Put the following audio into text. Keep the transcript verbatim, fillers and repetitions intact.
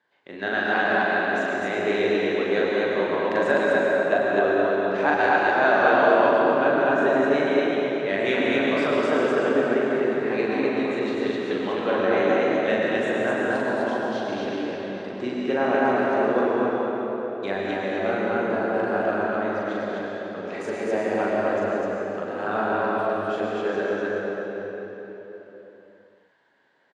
إن أنا أعمل استثنائية وليكن كذا، لأ لو اتحقق يعني هي هي مثلا مثلا مثلا الحاجات دي ما تنزلش في المنظر العالي، لا أنت لازم تبتدي تلعب على يعني يعني